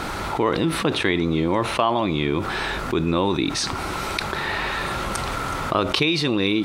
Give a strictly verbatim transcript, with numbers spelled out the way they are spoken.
who are infiltrating you or following you would know these. Occasionally,